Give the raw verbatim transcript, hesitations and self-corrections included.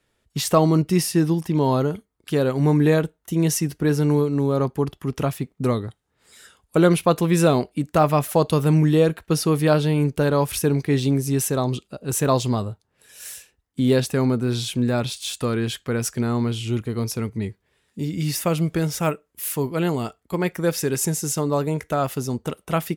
Isto está uma notícia de última hora, que era uma mulher tinha sido presa no, no aeroporto por tráfico de droga. Olhamos para a televisão e estava a foto da mulher que passou a viagem inteira a oferecer-me queijinhos e a ser, alge- a ser algemada. E esta é uma das milhares de histórias que parece que não, mas juro que aconteceram comigo. E, e isso faz-me pensar, fogo, olhem lá, como é que deve ser a sensação de alguém que está a fazer um tra- tráfico